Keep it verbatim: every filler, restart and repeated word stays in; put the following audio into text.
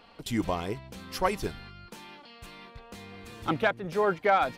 To you by Triton. I'm Captain George Gods.